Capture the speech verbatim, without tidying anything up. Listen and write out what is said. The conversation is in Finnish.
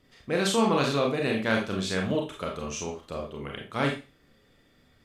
Meillä suomalaisilla on veden käyttämiseen mutkaton suhtautuminen. Kaikki